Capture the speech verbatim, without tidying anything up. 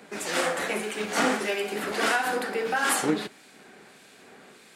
C'est très éclectique, vous avez été photographe au tout départ. Oui.